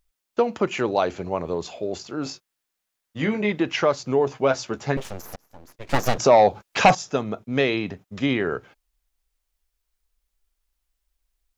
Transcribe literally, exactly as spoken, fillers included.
Don't put your life in one of those holsters. You need to trust Northwest Retention Systems because it's all custom-made gear.